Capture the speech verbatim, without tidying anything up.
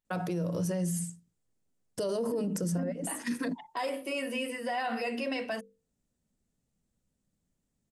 rápido, o sea, es todo junto, ¿sabes? Ay, sí, sí, sí, sabe, amiga, que me pasa